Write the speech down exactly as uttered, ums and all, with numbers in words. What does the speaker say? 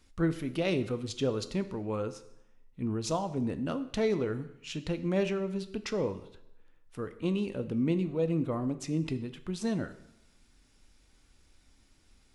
Proof he gave of his jealous temper was in resolving that no tailor should take measure of his betrothed for any of the many wedding garments he intended to present her.